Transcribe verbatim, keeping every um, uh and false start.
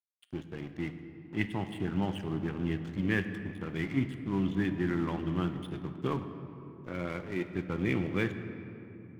puisque ça a été essentiellement sur le dernier trimestre où ça avait explosé dès le lendemain du sept octobre. Euh, et cette année, on reste